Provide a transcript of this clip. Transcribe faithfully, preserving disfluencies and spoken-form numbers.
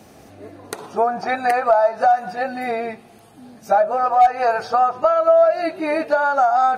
শুনছিলে ভাই জানছিলি সাইফুল ভাইয়ের সস্তা লই কি টানা